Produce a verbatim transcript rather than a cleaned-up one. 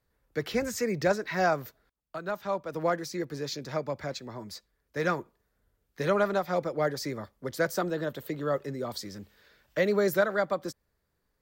But Kansas City doesn't have enough help at the wide receiver position to help out Patrick Mahomes. They don't. They don't have enough help at wide receiver, which that's something they're going to have to figure out in the offseason. Anyways, that'll wrap up this